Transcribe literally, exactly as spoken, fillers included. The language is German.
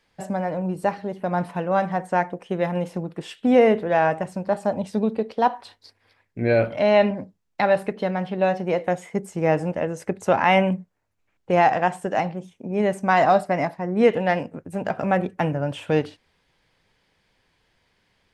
dass man dann irgendwie sachlich, wenn man verloren hat, sagt, okay, wir haben nicht so gut gespielt oder das und das hat nicht so gut geklappt. Ja. Ähm, aber es gibt ja manche Leute, die etwas hitziger sind. Also es gibt so einen, der rastet eigentlich jedes Mal aus, wenn er verliert, und dann sind auch immer die anderen schuld.